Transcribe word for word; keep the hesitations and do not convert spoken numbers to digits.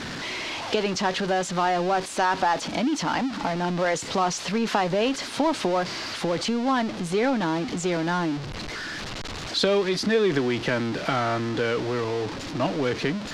Get in touch with us via WhatsApp at any time. Our number is plus three five eight, four four, four two one, zero nine zero nine. So it's nearly the weekend and uh, we're all not working.